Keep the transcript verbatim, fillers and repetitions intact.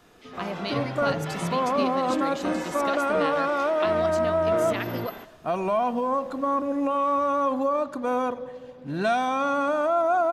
I have made a request to speak to the administration to discuss the matter. I want to know exactly what... Allahu Akbar, Allahu Akbar, La